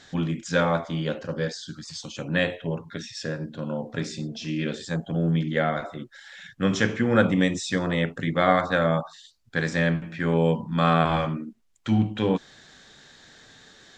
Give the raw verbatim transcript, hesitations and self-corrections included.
bullizzati attraverso questi social network, si sentono presi in giro, si sentono umiliati. Non c'è più una dimensione privata, per esempio, ma tutto